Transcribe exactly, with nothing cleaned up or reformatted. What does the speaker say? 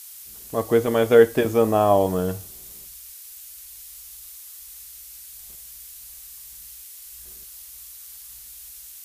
Uma coisa mais artesanal, né?